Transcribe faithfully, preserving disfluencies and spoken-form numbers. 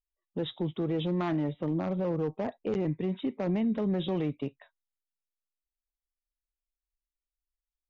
Les cultures humanes del nord d'Europa eren principalment del Mesolític.